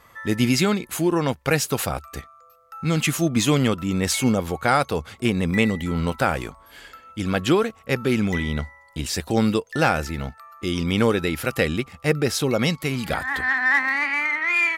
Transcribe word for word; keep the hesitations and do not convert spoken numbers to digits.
Le divisioni furono presto fatte. Non ci fu bisogno di nessun avvocato e nemmeno di un notaio. Il maggiore ebbe il mulino, il secondo l'asino e il minore dei fratelli ebbe solamente il gatto.